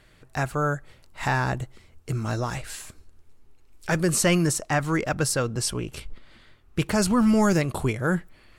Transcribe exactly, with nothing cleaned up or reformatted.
ever had in my life. I've been saying this every episode this week because we're more than queer.